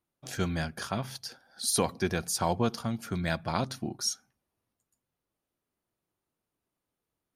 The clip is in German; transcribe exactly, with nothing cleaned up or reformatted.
Für mehr Kraft sorgte der Zaubertrank für mehr Bartwuchs.